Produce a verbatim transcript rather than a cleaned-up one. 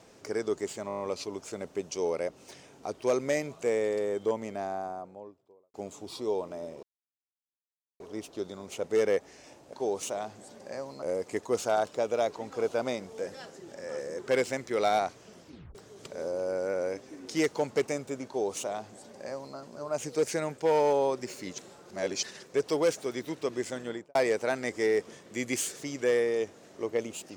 Credo che siano la soluzione peggiore. Attualmente domina molto la confusione, il rischio di non sapere cosa, è un, eh, che cosa accadrà concretamente. Eh, per esempio la, eh, chi è competente di cosa, è una, è una situazione un po' difficile. Detto questo, di tutto ha bisogno l'Italia, tranne che di, di sfide localistiche.